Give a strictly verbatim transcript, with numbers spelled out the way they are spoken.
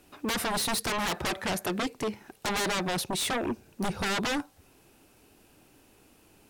hvorfor vi synes, den her podcast er vigtig, og hvad der er vores mission. Vi håber,